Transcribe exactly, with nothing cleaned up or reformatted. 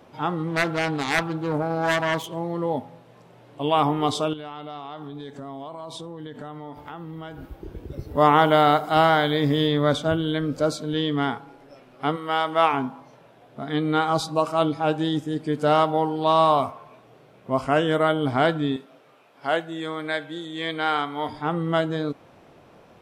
محمدا عبده ورسوله. اللهم صل على عبدك ورسولك محمد وعلى آله وسلم تسليما. أما بعد، فإن أصدق الحديث كتاب الله، وخير الهدي هدي نبينا محمد